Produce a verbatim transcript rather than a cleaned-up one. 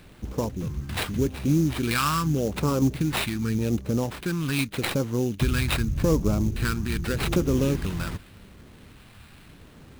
Problems which usually are more time-consuming and can often lead to several delays in program can be addressed at a local level.